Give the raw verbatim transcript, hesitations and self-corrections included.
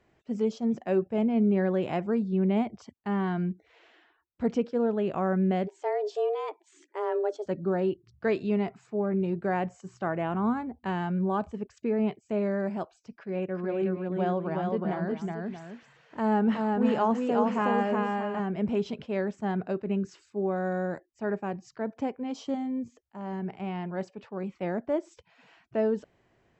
positions open in nearly every unit, um, particularly our med-surg units, um, which is a great, great unit for new grads to start out on. Um, lots of experience there, helps to create a really, create a really well-rounded, well-rounded nurse. nurse. Um, um, we also, we also have, have um, in patient care some openings for certified scrub technicians um, and respiratory therapists. Those